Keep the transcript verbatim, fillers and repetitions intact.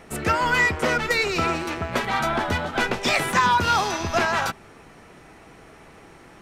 It's going to be. It's all over.